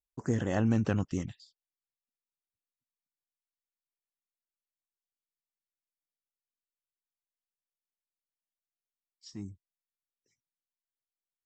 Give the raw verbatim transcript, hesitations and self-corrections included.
o que realmente no tienes. Sí,